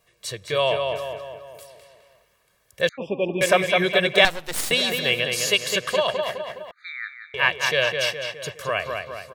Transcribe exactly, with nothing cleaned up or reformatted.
to God. There's also going to be some of you who are going to gather this evening at six o'clock at church to pray.